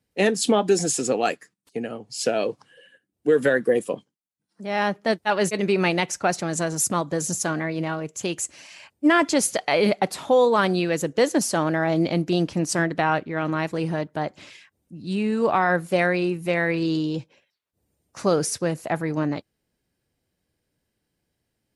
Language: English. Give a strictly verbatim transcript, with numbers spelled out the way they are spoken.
and small businesses alike, you know, so we're very grateful. Yeah, that, that was going to be my next question was, as a small business owner, you know, it takes not just a, a toll on you as a business owner and, and being concerned about your own livelihood, but you are very, very close with everyone that